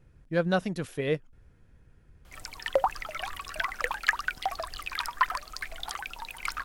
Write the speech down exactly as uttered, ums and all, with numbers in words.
You have nothing to fear.